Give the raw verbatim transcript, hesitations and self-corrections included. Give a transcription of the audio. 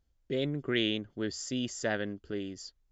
Bin green with C seven please.